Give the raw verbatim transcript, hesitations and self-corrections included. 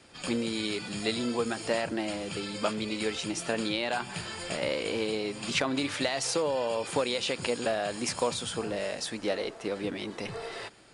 quindi le lingue materne dei bambini di origine straniera, e diciamo di riflesso fuoriesce anche il discorso sulle, sui dialetti ovviamente.